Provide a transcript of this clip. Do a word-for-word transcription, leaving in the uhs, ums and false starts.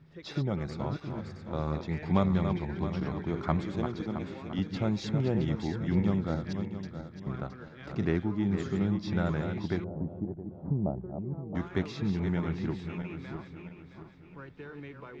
칠 명에서 어, 지금 구만 명 정도 줄었고요. 감소세 이천십 년 이후 육 년간입니다. 특히 내국인 수는 지난해 구백구십만 육백십육 명을 기록했습니다.